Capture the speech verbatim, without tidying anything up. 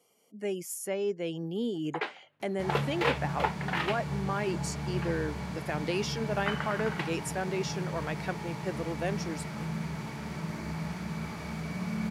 they say they need, and then think about what might either the foundation that I'm part of, the Gates Foundation, or my company, Pivotal Ventures,